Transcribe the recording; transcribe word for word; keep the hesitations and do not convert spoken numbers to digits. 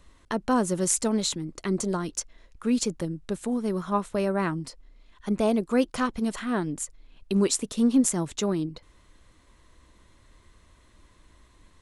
A buzz of astonishment and delight greeted them before they were halfway around, and then a great clapping of hands, in which the king himself joined.